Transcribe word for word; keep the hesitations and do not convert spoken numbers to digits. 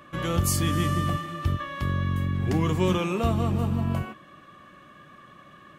Ragazzi, urvorla